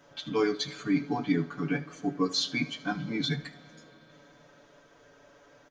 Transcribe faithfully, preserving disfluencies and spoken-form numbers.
Loyalty-free audio codec for both speech and music.